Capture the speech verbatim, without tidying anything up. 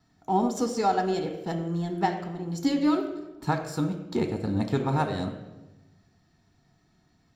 om sociala medier-fenomen. Välkommen in i studion. Tack så mycket, Katarina. Kul att vara här igen.